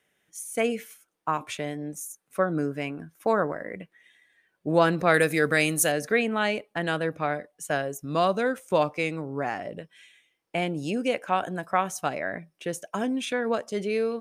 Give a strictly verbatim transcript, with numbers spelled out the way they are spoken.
safe options for moving forward. One part of your brain says green light, another part says motherfucking red. And you get caught in the crossfire, just unsure what to do